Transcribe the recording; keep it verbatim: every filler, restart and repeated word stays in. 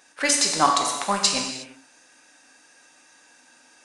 Chris did not disappoint him.